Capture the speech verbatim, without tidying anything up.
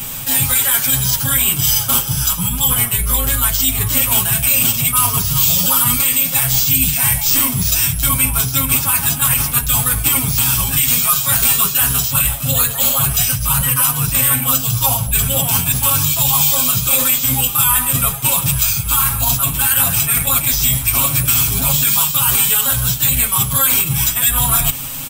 Great, I couldn't scream. Uh, moaning and groaning like she could take on the A-team. I was one of many that she had choose. Threw me but threw me twice as nice but don't refuse. I'm leaving her breathless as the sweat poured on. The spot that I was in was so soft and warm. This was far from a story you will find in the book. Hot off the platter and what can she cook? Roasting my body, I left the stain in my brain. And all I